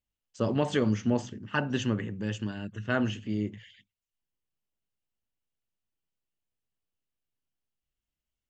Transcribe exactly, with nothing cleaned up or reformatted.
سواء مصري او مش مصري، محدش ما بيحبهاش، ما تفهمش في ايه.